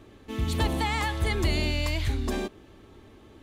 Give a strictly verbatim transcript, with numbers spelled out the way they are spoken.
Je préfère